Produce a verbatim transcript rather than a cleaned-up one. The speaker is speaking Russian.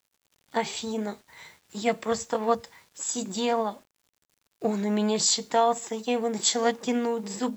Афина, я просто вот сидела, он у меня считался, я его начала тянуть, зуб